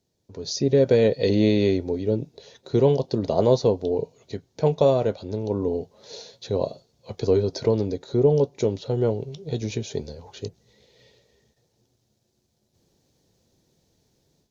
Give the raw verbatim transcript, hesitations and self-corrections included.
뭐 C레벨, 에이에이에이 뭐 이런 그런 것들로 나눠서 뭐 이렇게 평가를 받는 걸로 제가 앞에 어디서 들었는데 그런 것 좀 설명해 주실 수 있나요, 혹시?